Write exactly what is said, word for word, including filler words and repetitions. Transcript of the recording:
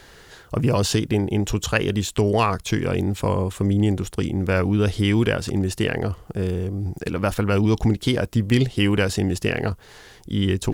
Og vi har også set en, en to-tre af de store aktører inden for, for mineindustrien være ude og hæve deres investeringer, øh, eller i hvert fald være ude og kommunikere, at de vil hæve deres investeringer i to